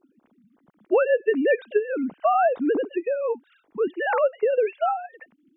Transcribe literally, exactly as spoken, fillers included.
What had been next to him five minutes ago was now on the other side.